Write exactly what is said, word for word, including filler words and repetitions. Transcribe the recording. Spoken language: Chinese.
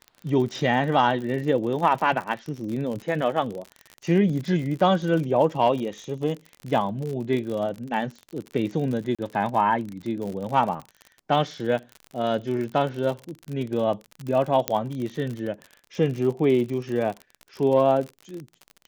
有钱是吧？人家文化发达，是属于那种天朝上国。其实以至于当时的辽朝也十分仰慕这个南北宋的这个繁华与这种文化嘛。当时呃，就是当时那个辽朝皇帝甚至甚至会就是说，就